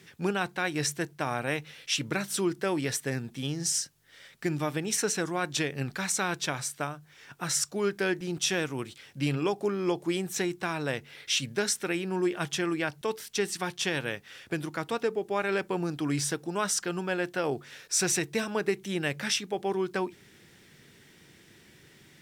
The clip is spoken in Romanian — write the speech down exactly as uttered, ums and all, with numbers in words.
mâna ta este tare și brațul tău este întins, când va veni să se roage în casa aceasta, ascultă-l din ceruri, din locul locuinței tale și dă străinului aceluia tot ce-ți va cere, pentru ca toate popoarele pământului să cunoască numele tău, să se teamă de tine ca și poporul tău